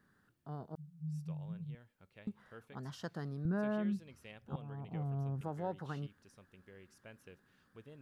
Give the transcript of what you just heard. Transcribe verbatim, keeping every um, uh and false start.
On, on, on achète un immeuble, on, on va voir pour un